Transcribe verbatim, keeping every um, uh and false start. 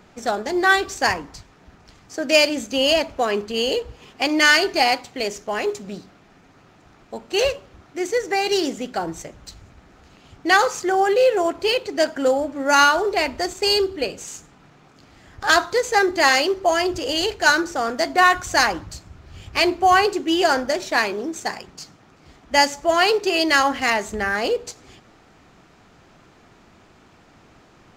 is on the night side. So there is day at point A and night at place point B. Okay, this is very easy concept. Now slowly rotate the globe round at the same place. After some time, point A comes on the dark side and point B on the shining side. Thus point A now has night